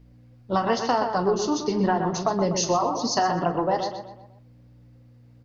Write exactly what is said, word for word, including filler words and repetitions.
La resta de talussos tindran uns pendents suaus i seran recoberts.